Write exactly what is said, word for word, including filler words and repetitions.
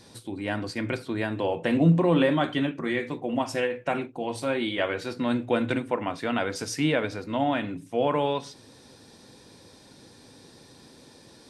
estudiando, siempre estudiando. O tengo un problema aquí en el proyecto, cómo hacer tal cosa y a veces no encuentro información, a veces sí, a veces no, en foros.